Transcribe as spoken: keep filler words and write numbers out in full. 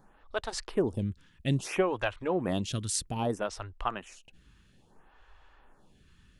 Let us kill him, and show that no man shall despise us unpunished."